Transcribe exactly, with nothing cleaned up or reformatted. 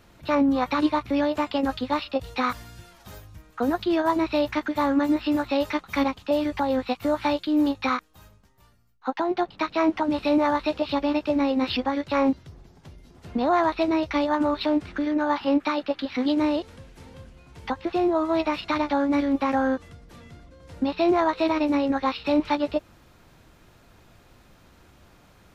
ちゃんに当たりが強いだけの気がしてきた。この気弱な性格が馬主の性格から来ているという説を最近見た。ほとんど北ちゃんと目線合わせて喋れてないなシュバルちゃん。目を合わせない会話モーション作るのは変態的すぎない？突然大声出したらどうなるんだろう。目線合わせられないのが視線下げて